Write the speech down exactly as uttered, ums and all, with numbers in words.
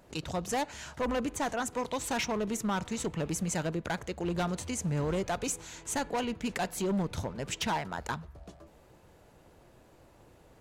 კითხვებზე, რომლებიც სატრანსპორტო საშუალების მართვის უფლების მისაღები პრაქტიკული გამოცდის მეორე ეტაპის საკვალიფიკაციო მოთხოვნებს ჩაემატა.